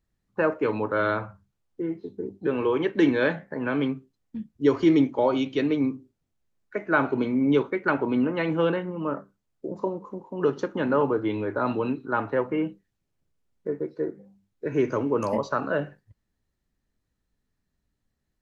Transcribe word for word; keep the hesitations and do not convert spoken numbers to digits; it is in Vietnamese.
theo kiểu một uh, cái, cái, cái đường lối nhất định rồi ấy, thành ra mình nhiều khi mình có ý kiến, mình cách làm của mình nhiều cách làm của mình nó nhanh hơn ấy, nhưng mà cũng không không không được chấp nhận đâu, bởi vì người ta muốn làm theo cái cái cái cái, cái hệ thống của nó sẵn rồi.